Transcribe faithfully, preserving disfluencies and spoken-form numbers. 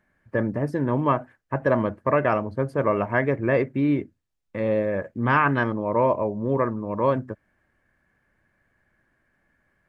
انت تحس ان هم حتى لما تتفرج على مسلسل ولا حاجه تلاقي فيه آه، معنى من وراه او مورال من وراه. انت